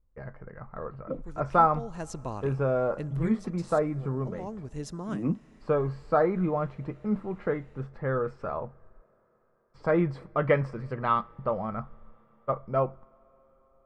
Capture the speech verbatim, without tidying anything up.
Yeah, okay, there you go. I wrote it down. Assam has a body is a used to be Saeed's roommate. Along with his mind. Mm-hmm. So Saeed, we want you to infiltrate this terrorist cell. Saeed's against it. He's like, nah, don't wanna. Oh, nope.